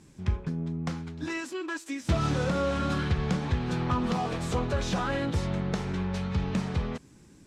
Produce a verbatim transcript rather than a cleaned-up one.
Lesen, bis die Sonne am Horizont erscheint.